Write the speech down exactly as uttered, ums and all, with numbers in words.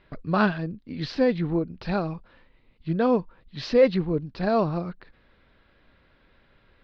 But mind, you said you wouldn't tell. You know you said you wouldn't tell, Huck."